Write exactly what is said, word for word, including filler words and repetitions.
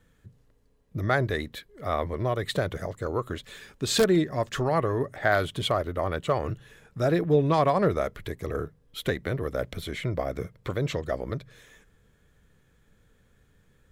The mandate uh, will not extend to healthcare workers. The City of Toronto has decided on its own that it will not honor that particular statement or that position by the provincial government.